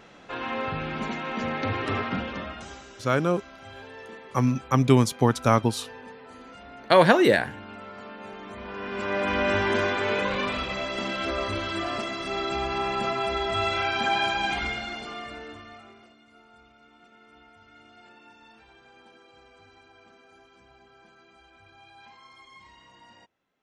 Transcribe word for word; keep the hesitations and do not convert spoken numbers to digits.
Side note, I'm I'm doing sports goggles. Oh, hell yeah.